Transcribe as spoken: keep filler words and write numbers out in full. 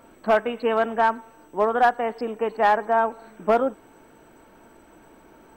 thirty seven गाम, वडोदरा तहसील के चार गांव, भरूच